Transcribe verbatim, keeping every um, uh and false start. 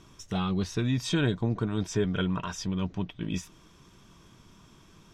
Questa edizione comunque non sembra il massimo da un punto di vista